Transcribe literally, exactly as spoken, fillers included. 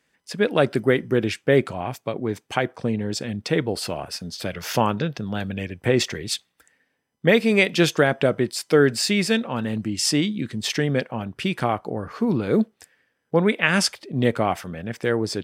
It's a bit like the Great British Bake Off, but with pipe cleaners and table saws instead of fondant and laminated pastries. Making It just wrapped up its third season on N B C. You can stream it on Peacock or Hulu. When we asked Nick Offerman if there was a